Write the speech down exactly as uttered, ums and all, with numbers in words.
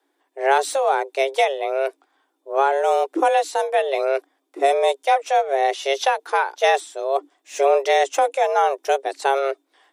Rasua Gajaling, Walong Polisambeling, Peme Capture Shishaka Jesu, Shunde Chokanan Tropetum,